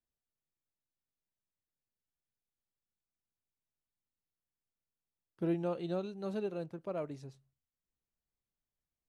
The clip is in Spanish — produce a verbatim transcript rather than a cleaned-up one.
Pero y no, y no, no se le reventó el parabrisas.